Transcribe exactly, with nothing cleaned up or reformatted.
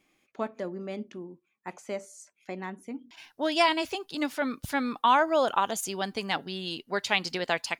support the women to access financing? Well, yeah. And I think, you know, from from our role at Odyssey, one thing that we we're trying to do with our tech